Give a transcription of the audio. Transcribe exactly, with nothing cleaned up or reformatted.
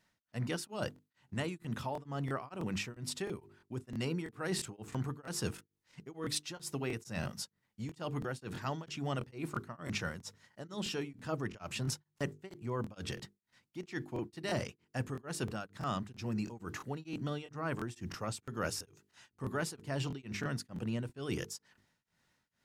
And guess what? Now you can call them on your auto insurance too with the Name Your Price tool from Progressive. It works just the way it sounds. You tell Progressive how much you want to pay for car insurance, and they'll show you coverage options that fit your budget. Get your quote today at Progressive dot com to join the over twenty-eight million drivers who trust Progressive. Progressive Casualty Insurance Company and Affiliates.